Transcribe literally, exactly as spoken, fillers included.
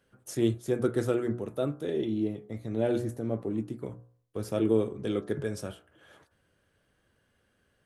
Sí, siento que es algo importante y en en general el sistema político, pues algo de lo que pensar.